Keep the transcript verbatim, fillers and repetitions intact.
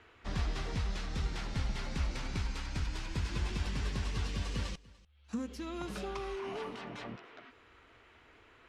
I do it for you.